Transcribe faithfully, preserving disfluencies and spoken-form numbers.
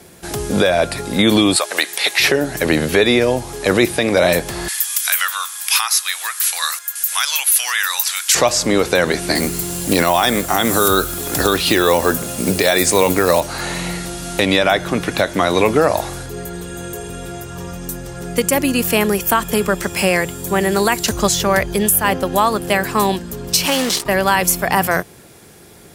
that you lose every picture, every video, everything that I, I've ever possibly worked for. My little four-year-old who trusts me with everything. You know, I'm, I'm her, her hero, her daddy's little girl, and yet I couldn't protect my little girl. The Deputy family thought they were prepared when an electrical short inside the wall of their home changed their lives forever.